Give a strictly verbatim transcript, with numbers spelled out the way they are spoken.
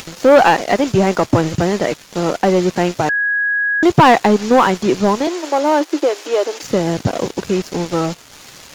So I, I think behind got points, but then the actual identifying part. Only part I know I did wrong, then walao I still get B, I damn sad, but okay, it's over.